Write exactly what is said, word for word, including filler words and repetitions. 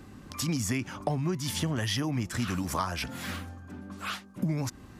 optimiser en modifiant la géométrie de l'ouvrage ou en